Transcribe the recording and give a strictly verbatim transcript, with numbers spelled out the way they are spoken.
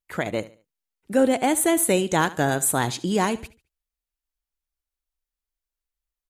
credit. Go to ssa.gov slash EIP.